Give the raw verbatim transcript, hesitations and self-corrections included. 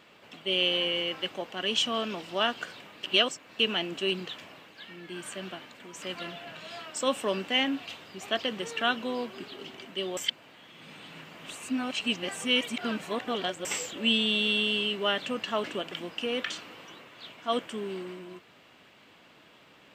the the cooperation of work. He also came and joined in December two thousand seven. So from then we started the struggle. There was not even we were taught how to advocate, how to